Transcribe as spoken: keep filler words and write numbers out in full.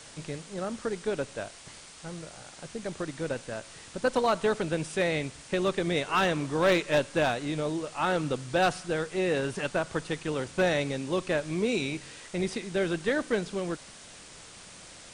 thinking, you know, I'm pretty good at that. I'm, I think I'm pretty good at that. But that's a lot different than saying, hey, look at me, I am great at that. You know, I am the best there is at that particular thing, and look at me. And you see, there's a difference when we're